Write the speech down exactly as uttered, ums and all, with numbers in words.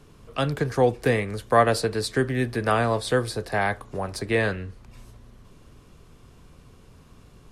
Uncontrolled things brought us a distributed denial of service attack once again.